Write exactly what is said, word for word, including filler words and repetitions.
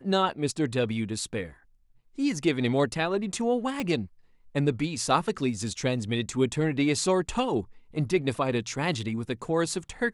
Not Mister W. Despair. He is given immortality to a wagon, and the bee Sophocles is transmitted to eternity a sore toe and dignified a tragedy with a chorus of turkeys.